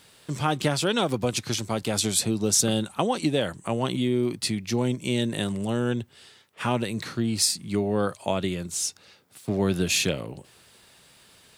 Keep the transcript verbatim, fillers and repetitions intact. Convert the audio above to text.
podcaster. I know I have a bunch of Christian podcasters who listen. I want you there. I want you to join in and learn how to increase your audience for the show.